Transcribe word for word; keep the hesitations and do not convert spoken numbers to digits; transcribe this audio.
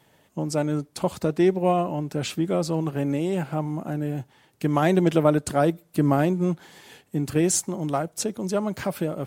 Und seine Tochter Deborah und der Schwiegersohn René haben eine Gemeinde, mittlerweile drei Gemeinden in Dresden und Leipzig. Und sie haben einen Kaffee